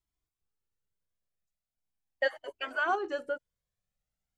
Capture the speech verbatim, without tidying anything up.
¿Ya estás casado? ¿Ya estás